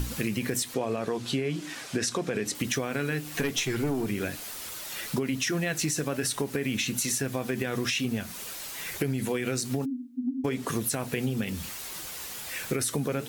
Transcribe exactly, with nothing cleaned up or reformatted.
Ridică-ți poala rochiei, descopere-ți picioarele, treci râurile. Goliciunea ți se va descoperi și ți se va vedea rușinea. Îmi voi răzbuna, voi cruța pe nimeni. Răscumpărătorul